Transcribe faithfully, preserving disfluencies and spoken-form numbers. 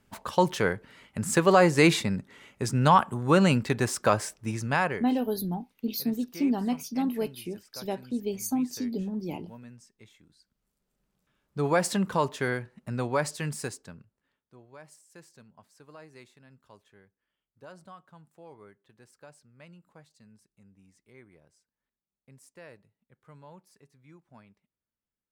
culture and civilization is not willing to discuss these matters. Malheureusement, ils sont victimes d'un accident de voiture qui va priver Santi de mondial. The Western culture and the Western system, the West system of civilization and culture, does not come forward to discuss many questions in these areas. Instead, it promotes its viewpoint